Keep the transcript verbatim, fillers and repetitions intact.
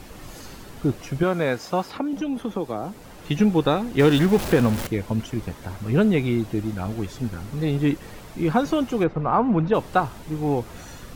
그 주변에서 삼중 수소가 기준보다 열일곱 배 넘게 검출이 됐다. 뭐 이런 얘기들이 나오고 있습니다. 근데 이제 이 한수원 쪽에서는 아무 문제 없다. 그리고